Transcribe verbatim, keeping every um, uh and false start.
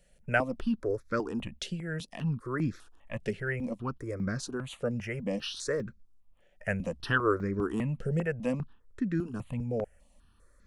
Now the people fell into tears and grief at the hearing of what the ambassadors from Jabesh said, and the terror they were in permitted them to do nothing more.